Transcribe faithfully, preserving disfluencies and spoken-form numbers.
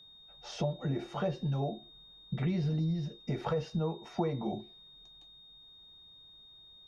sont les Fresno Grizzlies et Fresno Fuego.